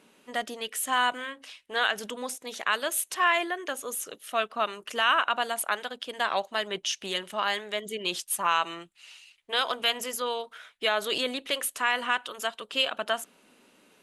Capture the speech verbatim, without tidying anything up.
Kinder, die nichts haben, ne? Also du musst nicht alles teilen, das ist vollkommen klar, aber lass andere Kinder auch mal mitspielen, vor allem wenn sie nichts haben. Ne? Und wenn sie so, ja, so ihr Lieblingsteil hat und sagt, okay, aber das